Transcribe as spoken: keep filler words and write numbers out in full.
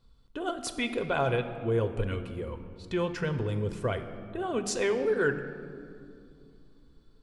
"Don't speak about it," wailed Pinocchio, still trembling with fright. "Don't say a word."